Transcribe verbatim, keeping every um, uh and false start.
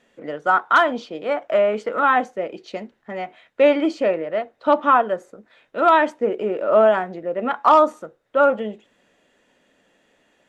Aynı şeyi e, işte üniversite için hani belli şeyleri toparlasın. Üniversite e, öğrencilerimi alsın. Dördüncü